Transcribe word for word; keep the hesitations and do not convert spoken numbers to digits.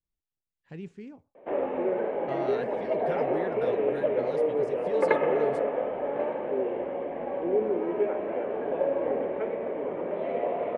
How do you feel? Uh, I feel kind of weird about Gregory Gillespie because it feels like one of those